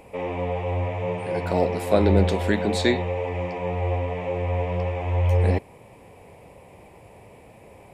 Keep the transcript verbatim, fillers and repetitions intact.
and I call it the fundamental frequency.